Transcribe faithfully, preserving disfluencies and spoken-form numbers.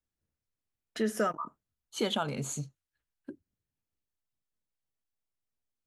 这算吗？线上联系。